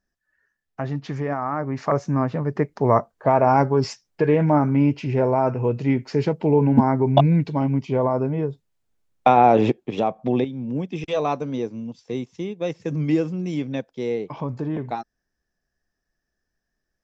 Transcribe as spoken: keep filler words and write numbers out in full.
A gente vê a água e fala assim, não, a gente vai ter que pular. Cara, a água é extremamente gelada, Rodrigo. Você já pulou numa água muito, mas muito gelada mesmo? Ah, j- já pulei muito gelada mesmo. Não sei se vai ser do mesmo nível, né? Porque no Rodrigo, caso